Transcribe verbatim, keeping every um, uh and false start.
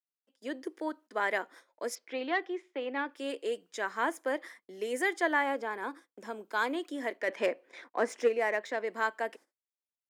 युद्धपोत द्वारा ऑस्ट्रेलिया की सेना के एक जहाज पर लेजर चलाया जाना धमकाने की हरकत है। ऑस्ट्रेलिया रक्षा विभाग का